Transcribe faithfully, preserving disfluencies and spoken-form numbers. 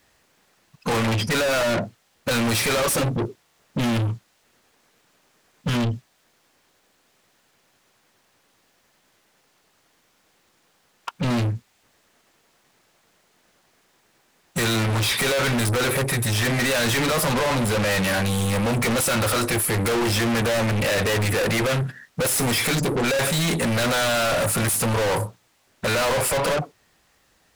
هو المشكلة المشكلة أصلا في- مم. مم. مم. المشكلة بالنسبة لي في حتة الجيم دي، أنا الجيم ده أصلا بروحه من زمان، يعني ممكن مثلا دخلت في جو الجيم ده من إعدادي تقريبا. بس مشكلتي كلها فيه إن أنا في الاستمرار، اللي أنا أروح فترة